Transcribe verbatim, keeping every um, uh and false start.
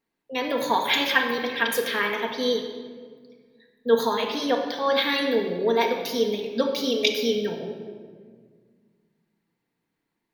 งั้นหนูขอให้ครั้งนี้เป็นครั้งสุดท้ายนะคะพี่ หนูขอให้พี่ยกโทษให้หนูและลูกทีมใน ลูกทีมในทีมหนู